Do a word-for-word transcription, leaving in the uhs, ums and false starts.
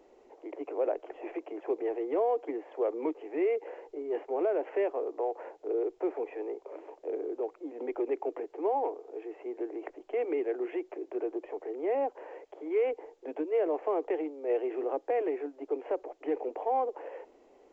Il dit que voilà, qu'il suffit qu'il soit bienveillant, qu'il soit motivé, et à ce moment-là, l'affaire bon, euh, peut fonctionner. Euh, donc il méconnaît complètement, j'ai essayé de lui expliquer, mais la logique de l'adoption plénière, qui est de donner à l'enfant un père et une mère. Et je le rappelle, et je le dis comme ça pour bien comprendre,